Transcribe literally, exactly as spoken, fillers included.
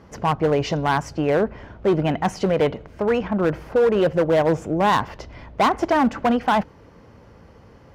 its population last year, leaving an estimated three hundred forty of the whales left. That's down twenty-five